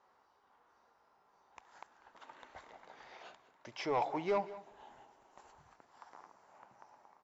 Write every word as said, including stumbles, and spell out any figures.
Ты чё, охуел?